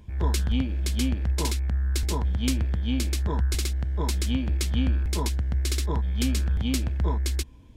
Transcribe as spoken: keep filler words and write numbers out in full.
Uh, yeah, yeah, uh, uh, yeah, yeah, uh, uh, yeah, yeah, uh, uh, yeah, yeah, uh.